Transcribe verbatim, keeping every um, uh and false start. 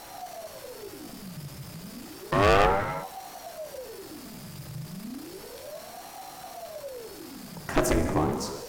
Cutting point.